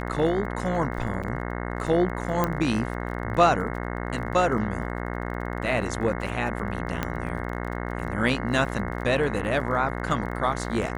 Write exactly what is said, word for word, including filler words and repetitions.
cold corn pone, cold corned beef, butter, and buttermilk. That is what they had for me down there, and there ain't nothing better that ever I've come across yet.